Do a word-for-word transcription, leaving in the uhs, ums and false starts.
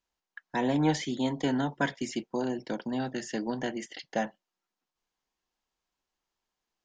Al año siguiente no participó del torneo de Segunda Distrital.